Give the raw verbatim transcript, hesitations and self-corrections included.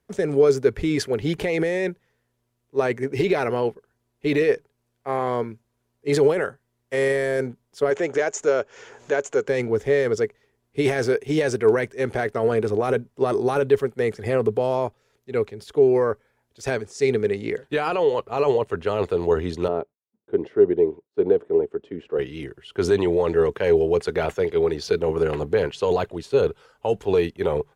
Jonathan was the piece when he came in, like, he got him over. He did. Um, he's a winner. And so I think that's the that's the thing with him. It's like he has a he has a direct impact on Wayne. Does a lot of lot, lot of different things. Can handle the ball, you know, can score. Just haven't seen him in a year. Yeah, I don't want I don't want for Jonathan where he's not contributing significantly for two straight years, because then you wonder, okay, well, what's a guy thinking when he's sitting over there on the bench? So like we said, hopefully, you know,